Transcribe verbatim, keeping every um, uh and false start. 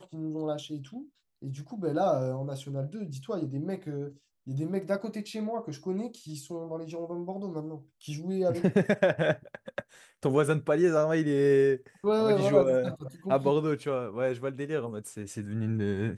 qui nous ont lâchés et tout. Et du coup, ben là, euh, en National deux, dis-toi, il y a des mecs, euh, il y a des mecs d'à côté de chez moi que je connais qui sont dans les Girondins de Bordeaux maintenant, qui jouaient avec. Ton voisin de palier, Zarma, il est. Ouais, En mode, ouais, il joue voilà, c'est euh, ça, t'as tout à compris. Bordeaux, tu vois. Ouais, je vois le délire. En mode, c'est c'est devenu une,